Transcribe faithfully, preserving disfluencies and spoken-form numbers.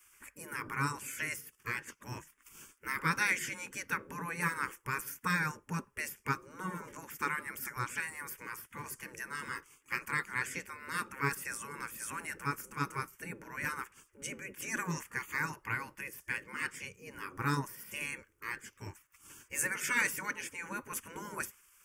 и набрал шесть очков. Нападающий Никита Буруянов поставил подпись под новым двухсторонним соглашением с московским «Динамо». Контракт рассчитан на два сезона. В сезоне двадцать два двадцать три Буруянов дебютировал в ка ха эл, провел тридцать пять матчей и набрал семь очков. И завершая сегодняшний выпуск новость